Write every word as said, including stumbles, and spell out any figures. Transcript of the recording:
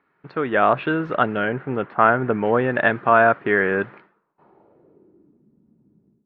Oriental Yarshas are known from the time of the Mauryan Empire period.